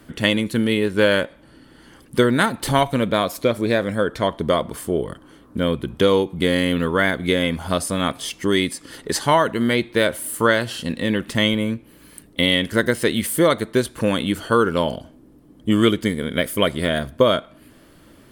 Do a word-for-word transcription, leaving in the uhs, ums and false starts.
entertaining to me is that they're not talking about stuff we haven't heard talked about before. You know, the dope game, the rap game, hustling out the streets. It's hard to make that fresh and entertaining. And because, like I said, you feel like at this point you've heard it all. You really think, I feel like you have. But